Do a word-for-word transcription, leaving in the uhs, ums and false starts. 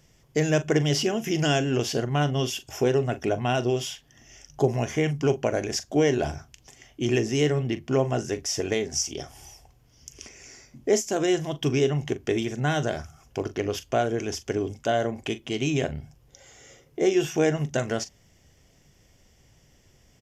En la premiación final, los hermanos fueron aclamados como ejemplo para la escuela y les dieron diplomas de excelencia. Esta vez no tuvieron que pedir nada, porque los padres les preguntaron qué querían. Ellos fueron tan